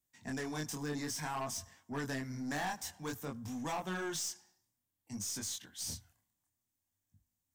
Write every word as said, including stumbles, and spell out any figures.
And they went to Lydia's house, where they met with the brothers and sisters.